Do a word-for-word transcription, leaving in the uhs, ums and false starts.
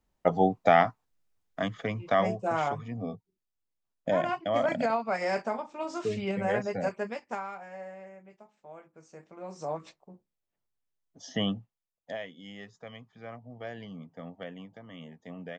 Pra voltar a enfrentar o cachorro Enfrentar. de novo. É, Caraca, é que uma é legal, vai. É até uma foi filosofia, foi né? Me- engraçado. Até meta, é metafórico, assim, é filosófico. Sim. É, e eles também fizeram com o velhinho. Então, o velhinho também, ele tem um